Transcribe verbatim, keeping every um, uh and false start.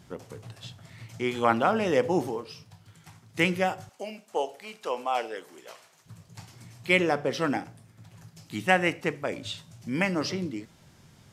respuestas. Y cuando hable de bufos, tenga un poquito más de cuidado. Que es la persona, quizás de este país, menos índica